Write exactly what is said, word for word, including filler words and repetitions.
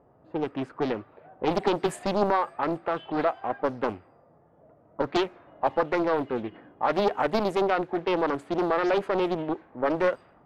తీసుకోలేం, ఎందుకంటే సినిమా అంతా కూడా అబద్ధం. ఓకే, అబద్ధంగా ఉంటుంది. అది అది నిజంగా అనుకుంటే మనం సినిమా మన లైఫ్ అనేది వంద